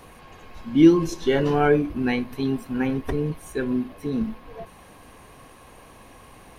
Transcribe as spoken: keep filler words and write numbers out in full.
Bills January nineteenth nineteen seventeen.